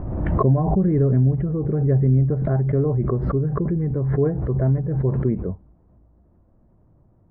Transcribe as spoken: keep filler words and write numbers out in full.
Como ha ocurrido en muchos otros yacimientos arqueológicos, su descubrimiento fue totalmente fortuito.